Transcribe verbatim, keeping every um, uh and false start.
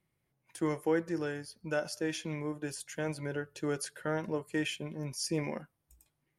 To avoid delays, that station moved its transmitter to its current location in Seymour.